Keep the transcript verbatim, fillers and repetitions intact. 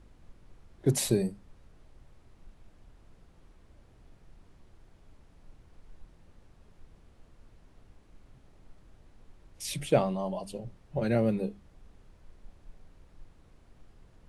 그치. 쉽지 않아, 맞아. 왜냐면은,